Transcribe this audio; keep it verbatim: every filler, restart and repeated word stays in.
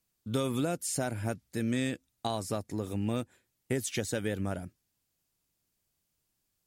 Dövlət sərhəddimi, azadlığımı heç kəsə vermərəm.